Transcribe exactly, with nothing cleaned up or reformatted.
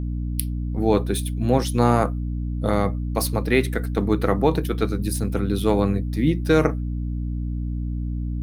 Вот, то есть можно э, посмотреть, как это будет работать, вот этот децентрализованный Twitter.